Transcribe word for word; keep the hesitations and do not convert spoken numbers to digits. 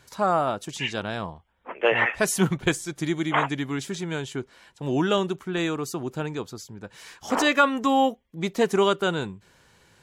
스타 출신이잖아요. 네. 어, 패스면 패스, 드리블이면 드리블, 슛이면 슛. 정말 올라운드 플레이어로서 못하는 게 없었습니다. 허재 감독 밑에 들어갔다는